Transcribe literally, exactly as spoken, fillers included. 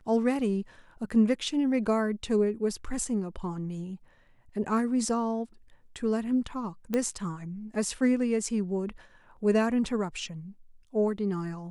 Already a conviction in regard to it was pressing upon me, and I resolved to let him talk, this time, as freely as he would, without interruption or denial.